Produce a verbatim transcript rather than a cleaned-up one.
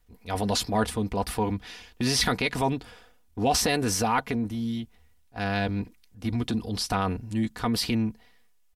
ja, van dat smartphone-platform. Dus eens gaan kijken van, wat zijn de zaken die, um, die moeten ontstaan? Nu, ik ga misschien